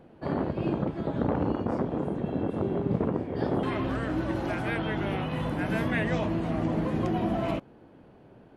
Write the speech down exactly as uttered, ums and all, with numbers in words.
咱们这个还在卖药。